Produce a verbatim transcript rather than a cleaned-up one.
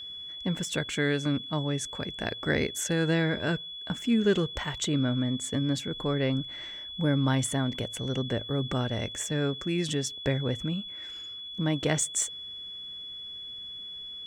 Infrastructure isn't always quite that great, so there are a, a few little patchy moments in this recording where my sound gets a little bit robotic, so please just bear with me. My guests